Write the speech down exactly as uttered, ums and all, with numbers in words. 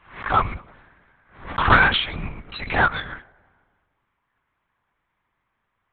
come crashing together.